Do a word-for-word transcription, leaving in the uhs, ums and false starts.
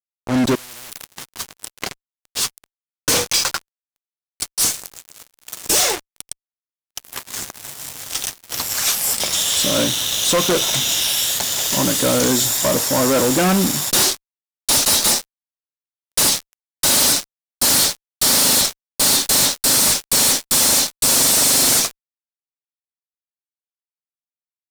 먼저 so socket, on it goes, butterfly rattle gun.